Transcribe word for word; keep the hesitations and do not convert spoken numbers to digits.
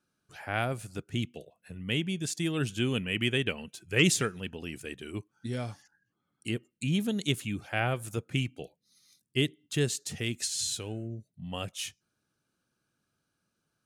have the people, and maybe the Steelers do, and maybe they don't. They certainly believe they do. Yeah. If, even if you have the people, it just takes so much